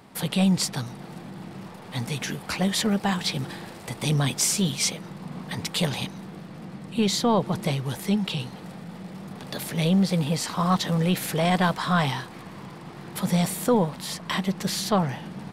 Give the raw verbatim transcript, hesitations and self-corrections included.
against them, and they drew closer about him that they might seize him and kill him. He saw what they were thinking, but the flames in his heart only flared up higher, for their thoughts added the sorrow